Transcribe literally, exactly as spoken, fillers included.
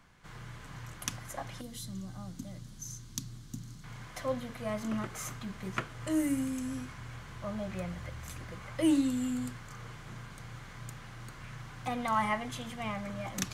It's up here somewhere. Oh, there it is. Told you guys I'm not stupid. Uh, or maybe I'm a bit stupid. Uh. And no, I haven't changed my armor yet.